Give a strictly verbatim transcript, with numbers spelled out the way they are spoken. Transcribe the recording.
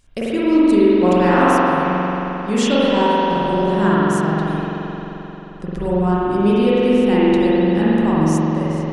If you will do what I ask you, you shall have a whole ham, said he. The poor one immediately thanked him and promised this.